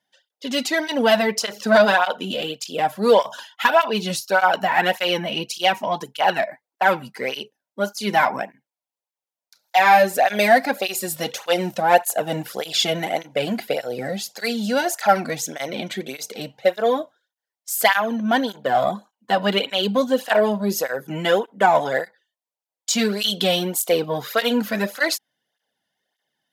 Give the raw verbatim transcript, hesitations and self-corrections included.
to determine whether to throw out the A T F rule. How about we just throw out the N F A and the A T F altogether? That would be great. Let's do that one. As America faces the twin threats of inflation and bank failures, three U S congressmen introduced a pivotal sound money bill that would enable the Federal Reserve note dollar to regain stable footing for the first